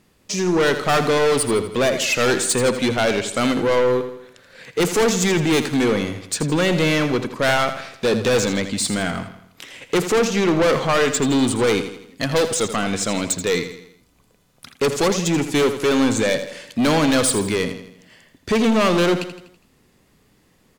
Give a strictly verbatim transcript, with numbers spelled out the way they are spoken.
You to wear cargos with black shirts to help you hide your stomach roll. It forces you to be a chameleon, to blend in with the crowd that doesn't make you smile. It forces you to work harder to lose weight in hopes of finding someone to date. It forces you to feel feelings that no one else will get. Picking on little